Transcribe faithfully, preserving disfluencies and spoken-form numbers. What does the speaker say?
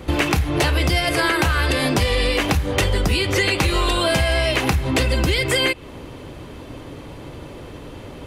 Every day's a holiday. Let the beat take you away. Let the beat take